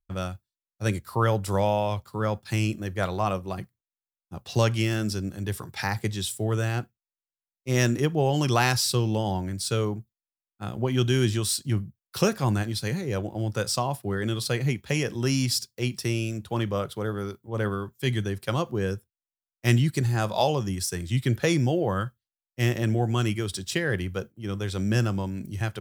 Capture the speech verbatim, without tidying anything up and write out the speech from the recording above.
have a, I think a Corel Draw, Corel Paint, and they've got a lot of like uh, plugins and, and different packages for that. And it will only last so long. And so uh, what you'll do is you'll, you'll click on that and you say, hey, I, w- I want that software. And it'll say, hey, pay at least eighteen, twenty bucks, whatever, whatever figure they've come up with. And you can have all of these things. You can pay more and, and more money goes to charity, but you know, there's a minimum. You have to